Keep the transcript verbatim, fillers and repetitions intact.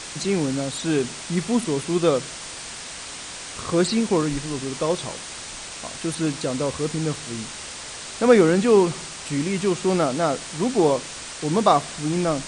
经文呢是以弗所书的核心，或者以弗所书的高潮啊，就是讲到和平的福音。那么有人就举例就说呢，那如果我们把福音呢